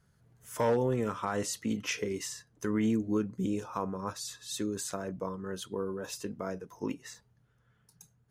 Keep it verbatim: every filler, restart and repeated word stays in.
Following a high-speed chase, three would-be Hamas suicide bombers were arrested by the police.